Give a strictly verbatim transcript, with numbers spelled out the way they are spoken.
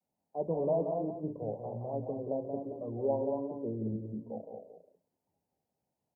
I don't like new people and I don't like to be around the new people.